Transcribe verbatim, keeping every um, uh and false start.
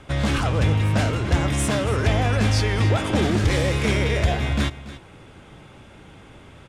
However, love's so rare and true. Oh, yeah.